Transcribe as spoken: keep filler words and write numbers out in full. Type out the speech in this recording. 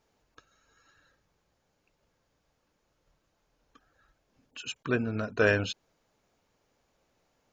Just blending that down.